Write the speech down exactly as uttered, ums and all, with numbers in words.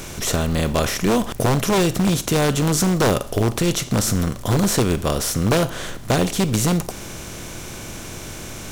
yükselmeye başlıyor. Kontrol etme ihtiyacımızın da ortaya çıkmasının ana sebebi aslında belki bizim